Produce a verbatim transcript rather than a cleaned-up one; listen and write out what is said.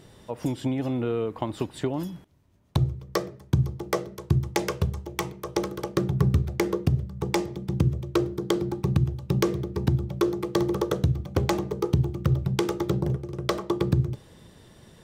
Funktionierende Konstruktion.